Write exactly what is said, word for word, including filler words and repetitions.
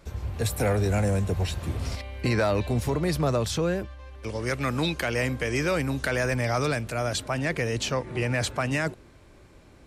extraordinariamente positivos. I del conformisme del P S O E... El gobierno nunca le ha impedido y nunca le ha denegado la entrada a España, que de hecho viene a España...